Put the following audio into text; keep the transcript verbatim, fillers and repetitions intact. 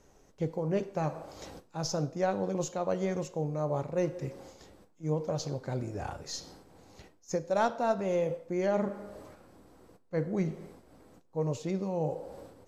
que conecta a Santiago de los Caballeros con Navarrete y otras localidades. Se trata de Pierre Peguy, conocido